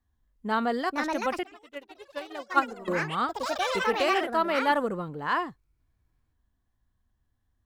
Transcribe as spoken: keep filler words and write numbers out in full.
நாமெல்லாம் கஷ்டப்பட்டு டிக்கெட் எடுத்துட்டு ட்ரெயின்ல உட்கார்ந்து வருவோமா? டிக்கெட்டே எடுக்காம எல்லாரும் வருவாங்களா?